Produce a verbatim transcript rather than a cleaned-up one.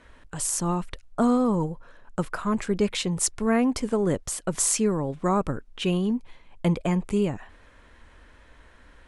A soft "oh" of contradiction sprang to the lips of Cyril, Robert, Jane, and Anthea.